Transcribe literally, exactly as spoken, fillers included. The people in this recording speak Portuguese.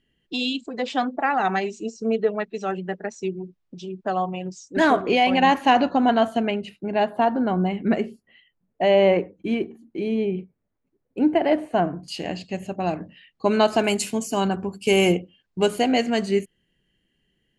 e fui deixando pra lá, mas isso me deu um episódio depressivo de pelo menos, deixa eu Não, ver, e é foi um. engraçado como a nossa mente. Engraçado não, né? Mas é, e, e interessante, acho que é essa a palavra. Como nossa mente funciona, porque você mesma disse.